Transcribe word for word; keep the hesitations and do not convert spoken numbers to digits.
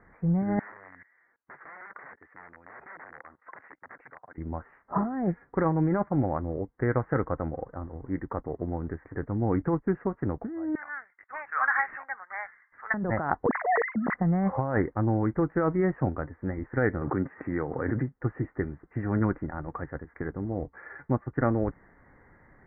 しね。うん、ですね、あの日本も少し動きがありまして、はい、これあの皆さんもあの追っていらっしゃる方もあのいるかと思うんですけれども、伊藤忠商事の子会社、うん、この配信でもね、何度かおしたね。はい、あの伊藤忠アビエーションがですね、イスラエルの軍事企業エルビットシステムズ、非常に大きなあの会社ですけれども、まあ、そちらの